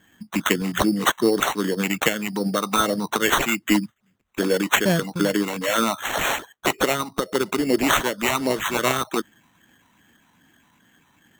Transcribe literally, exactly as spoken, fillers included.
che nel giugno scorso gli americani bombardarono tre siti della ricerca certo. nucleare iraniana, e Trump per primo disse abbiamo azzerato